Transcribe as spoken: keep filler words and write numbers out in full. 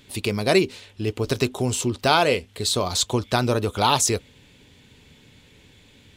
che magari le potrete consultare, che so, ascoltando Radio Classica.